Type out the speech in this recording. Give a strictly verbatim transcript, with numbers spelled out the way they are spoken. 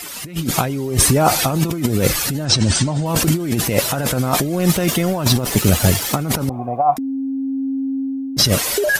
ぜひ iOS や Android でフィナンシェのスマホアプリを入れて新たな応援体験を味わってください。あなたの夢が